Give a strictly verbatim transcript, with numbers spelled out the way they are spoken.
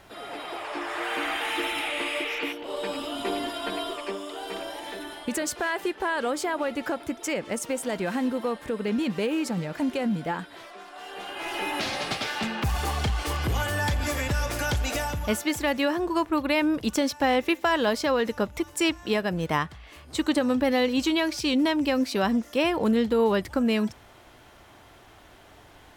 이천십팔 피파 러시아 월드컵 특집 에스비에스 라디오 한국어 프로그램이 매일 저녁 함께합니다. 에스비에스 라디오 한국어 프로그램 이천십팔 피파 러시아 월드컵 특집 이어갑니다. 축구 전문 패널 이준영 씨, 윤남경 씨와 함께 오늘도 월드컵 내용